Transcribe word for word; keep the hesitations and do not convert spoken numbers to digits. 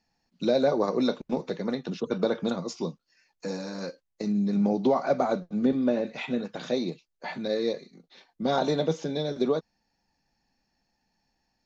لا لا، وهقول لك نقطة كمان انت مش واخد بالك منها اصلا. آه ان الموضوع ابعد مما احنا نتخيل. احنا ما علينا بس اننا دلوقتي